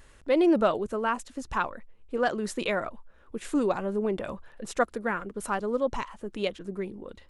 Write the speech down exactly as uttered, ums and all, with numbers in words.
Bending the bow with the last of his power, he let loose the arrow, which flew out of the window and struck the ground beside a little path at the edge of the greenwood.